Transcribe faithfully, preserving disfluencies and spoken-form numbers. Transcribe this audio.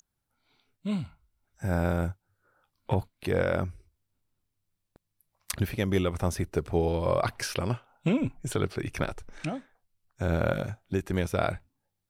Mm. Eh, och eh, nu fick jag en bild av att han sitter på axlarna mm. istället för i knät. Ja. Eh, lite mer så här